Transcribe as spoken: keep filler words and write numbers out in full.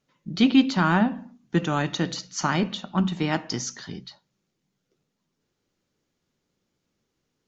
Digital bedeutet zeit- und wertdiskret.